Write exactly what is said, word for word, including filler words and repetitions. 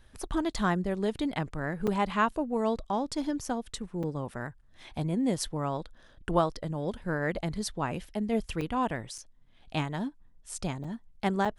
Once upon a time there lived an emperor who had half a world all to himself to rule over, and in this world dwelt an old herd and his wife and their three daughters, Anna, Stana, and Lep.